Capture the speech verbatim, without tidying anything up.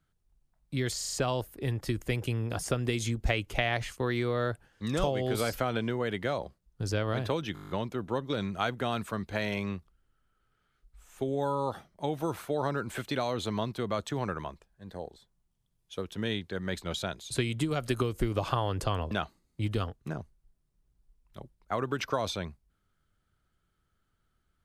yourself into thinking some days you pay cash for your no, tolls? No, because I found a new way to go. Is that right? I told you, going through Brooklyn, I've gone from paying for over four hundred fifty dollars a month to about two hundred dollars a month in tolls. So to me, that makes no sense. So you do have to go through the Holland Tunnel? No. You don't? No. No. Outer Bridge Crossing.